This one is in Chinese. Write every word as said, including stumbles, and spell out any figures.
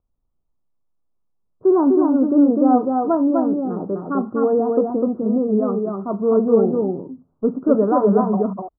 这两只是跟你在外面买的差不多呀，都跟前面一样，差不多用，不是特别烂就好。